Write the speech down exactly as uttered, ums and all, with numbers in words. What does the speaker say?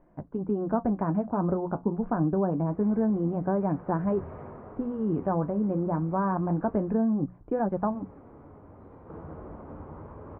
จริงๆก็เป็นการให้ความรู้กับคุณผู้ฟังด้วยนะคะซึ่งเรื่องนี้เนี่ยก็อยากจะให้ที่เราได้เน้นย้ำว่ามันก็เป็นเรื่องที่เราจะต้อง